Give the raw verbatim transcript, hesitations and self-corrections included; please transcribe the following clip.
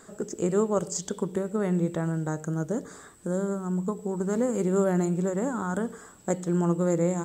എരിവ് കുറച്ചിട്ട് കുട്ടികൾക്ക് വേണ്ടിയിട്ടാണ് ഉണ്ടാക്കുന്നത്. അത് നമുക്ക് കൂടുതൽ എരിവ് വേണമെങ്കിൽ ഒരു ആറ് വറ്റൽമുളക് വരെ